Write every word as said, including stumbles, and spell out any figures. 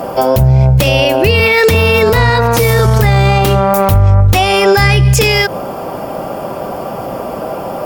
They really love to play. They like to